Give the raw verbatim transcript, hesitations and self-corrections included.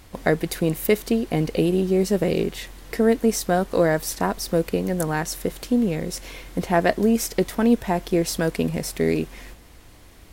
are between fifty and eighty years of age, currently smoke or have stopped smoking in the last fifteen years, and have at least a twenty-pack year smoking history.